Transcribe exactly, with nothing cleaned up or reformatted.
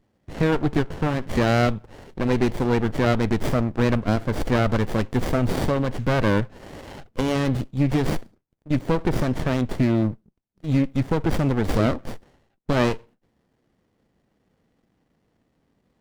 pair it with your current job. You know, maybe it's a labor job, maybe it's some random office job, but it's like, this sounds so much better. And you just, you focus on trying to, you, you focus on the results, but